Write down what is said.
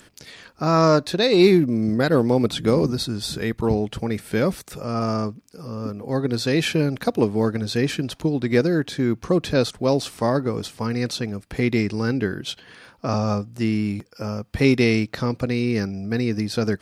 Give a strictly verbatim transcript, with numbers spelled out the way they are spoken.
Uh, today, a matter of moments ago, this is April twenty-fifth, uh, an organization, a couple of organizations pulled together to protest Wells Fargo's financing of payday lenders. Uh, the uh, Payday Company and many of these other